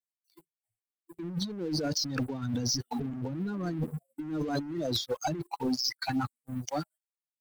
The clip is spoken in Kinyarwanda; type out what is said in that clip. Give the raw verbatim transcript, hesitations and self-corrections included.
Imbyino za Kinyarwanda zikundwa na ba nyirazo ariko zikanakundwa